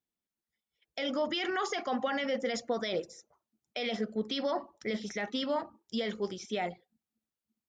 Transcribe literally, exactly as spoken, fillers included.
El gobierno se compone de tres poderes: el ejecutivo, legislativo y el judicial.